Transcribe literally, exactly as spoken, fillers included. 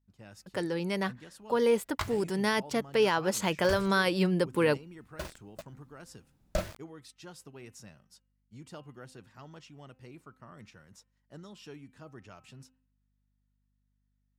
ꯀ ꯂꯣꯏꯅꯅ ꯀꯣꯂꯦꯖꯇ ꯄꯨꯗꯨꯅ ꯆꯠꯄ ꯌꯥꯕ ꯁꯥꯏꯀꯜ ꯑꯃ ꯌꯨꯝꯗ ꯄꯨꯔꯛ It works just the way it sounds. You tell Progressive how much you want to pay for car insurance, and they'll show you coverage options